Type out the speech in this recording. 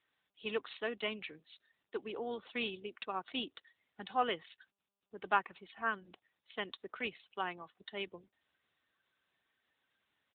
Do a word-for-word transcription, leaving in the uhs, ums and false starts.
He looked so dangerous that we all three leaped to our feet, and Hollis, with the back of his hand, sent the crease flying off the table.